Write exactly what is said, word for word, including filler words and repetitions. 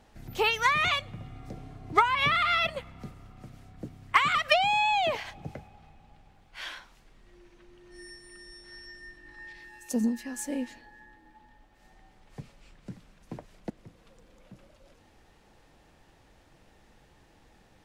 Caitlin! Ryan! Abby! This doesn't feel safe.